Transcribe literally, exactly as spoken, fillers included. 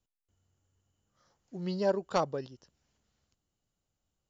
у меня рука болит